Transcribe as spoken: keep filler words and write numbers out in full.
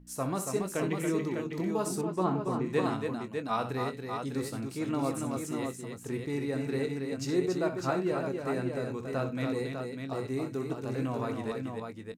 ಸಮಸ್ಯೆ ಕಂಡುಹಿಡಿಯೋದು ತುಂಬಾ ಸುಲಭ ಅನ್ಕೊಂಡಿದ್ದೆ, ಆದ್ರೆ ಇದು ಸಂಕೀರ್ಣವಾದ ಸಮಸ್ಯೆ. ರಿಪೇರಿ ಅಂದ್ರೆ ಜೇಬೆಲ್ಲ ಖಾಲಿ ಆಗುತ್ತೆ ಅಂತ ಗೊತ್ತಾದ್ಮೇಲೆ ಅದೇ ದೊಡ್ಡ ತಲೆನೋವಾಗಿದೆ.